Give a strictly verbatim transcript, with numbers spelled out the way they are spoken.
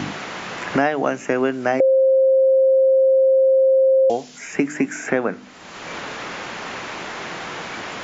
nine one seven nine six six seven.